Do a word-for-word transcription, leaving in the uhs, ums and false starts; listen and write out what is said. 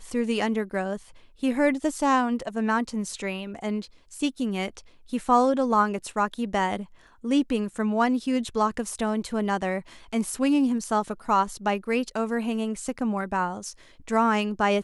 through the undergrowth, he heard the sound of a mountain stream, and, seeking it, he followed along its rocky bed, leaping from one huge block of stone to another, and swinging himself across by great overhanging sycamore boughs, drawing by a